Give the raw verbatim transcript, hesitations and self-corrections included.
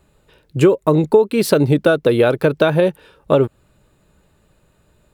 जो अंकों की संहिता तैयार करता है और